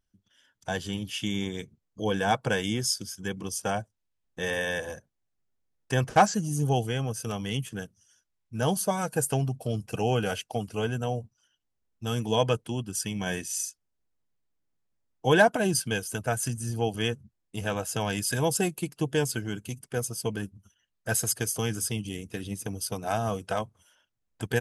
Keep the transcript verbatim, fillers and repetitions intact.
A gente olhar para isso, se debruçar, é, tentar se desenvolver emocionalmente, né? Não só a questão do controle, acho que controle não, não engloba tudo, assim, mas olhar para isso mesmo, tentar se desenvolver em relação a isso. Eu não sei o que que tu pensa, Júlio, o que que tu pensa sobre essas questões, assim, de inteligência emocional e tal. Tu